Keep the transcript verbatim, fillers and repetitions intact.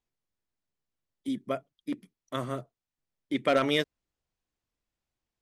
Y, pa- y, ajá, y para mí